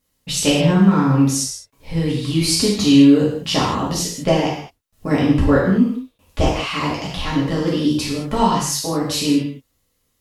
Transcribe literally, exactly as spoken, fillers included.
stay-at-home moms who used to do jobs that were important, that had accountability to a boss or to